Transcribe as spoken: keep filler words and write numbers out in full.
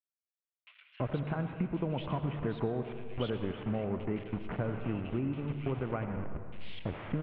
Oftentimes people don't accomplish their goals, whether they're small or big, because they're waiting for the right moment. As soon